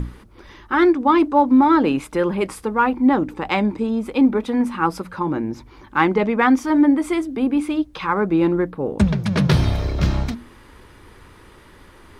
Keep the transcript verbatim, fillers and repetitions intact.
And why Bob Marley still hits the right note for M Ps in Britain's House of Commons. I'm Debbie Ransom and this is B B C Caribbean Report.